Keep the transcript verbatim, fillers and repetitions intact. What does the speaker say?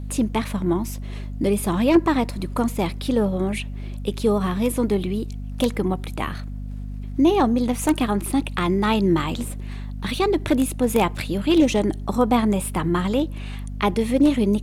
Team Performance, ne laissant rien paraître du cancer qui le ronge et qui aura raison de lui quelques mois plus tard. Né en mille neuf cent quarante-cinq à Nine Miles, rien ne prédisposait a priori le jeune Robert Nesta Marley à devenir une